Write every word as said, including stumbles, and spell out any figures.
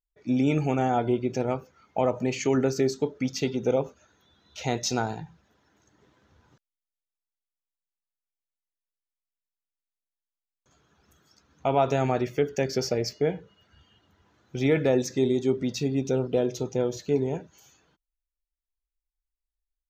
लीन होना है आगे की तरफ और अपने शोल्डर से इसको पीछे की तरफ खींचना है। अब आते हैं हमारी फिफ्थ एक्सरसाइज पे। रियर डेल्ट्स के लिए, जो पीछे की तरफ डेल्ट्स होते हैं उसके लिए